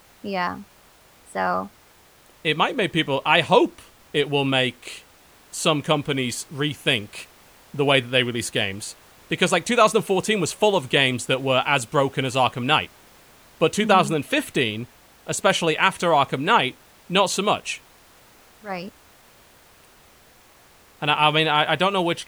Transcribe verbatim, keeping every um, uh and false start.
Yeah. So. It might make people, I hope it will make some companies rethink the way that they release games. Because, like, two thousand fourteen was full of games that were as broken as Arkham Knight. But two thousand fifteen, mm-hmm. especially after Arkham Knight, not so much. Right. And I, I mean, I, I don't know which